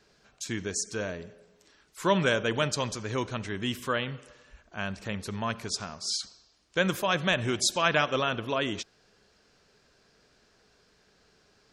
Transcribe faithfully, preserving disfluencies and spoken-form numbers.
to this day. From there they went on to the hill country of Ephraim and came to Micah's house. Then the five men who had spied out the land of Laish